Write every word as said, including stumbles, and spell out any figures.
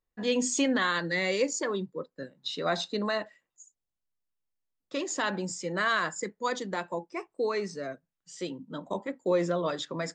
de ensinar, né? Esse é o importante. Eu acho que não é. Quem sabe ensinar, você pode dar qualquer coisa, sim, não qualquer coisa, lógico, mas